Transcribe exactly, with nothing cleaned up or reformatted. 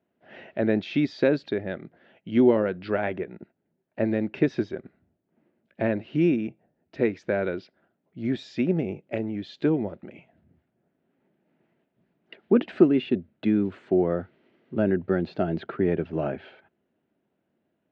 And then she says to him, "You are a dragon," and then kisses him. And he takes that as, "You see me and you still want me." What did Felicia do for Leonard Bernstein's creative life?